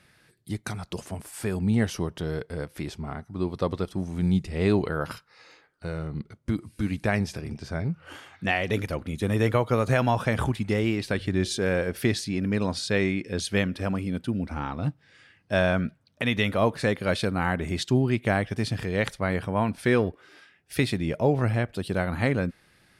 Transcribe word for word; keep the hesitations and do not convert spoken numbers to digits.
je kan het toch van veel meer soorten uh, vis maken. Ik bedoel, wat dat betreft hoeven we niet heel erg um, pu- puriteins erin te zijn. Nee, ik denk het ook niet. En ik denk ook dat het helemaal geen goed idee is dat je dus uh, vis die in de Middellandse Zee uh, zwemt helemaal hier naartoe moet halen. Um, en ik denk ook, zeker als je naar de historie kijkt, het is een gerecht waar je gewoon veel vissen die je over hebt, dat je daar een hele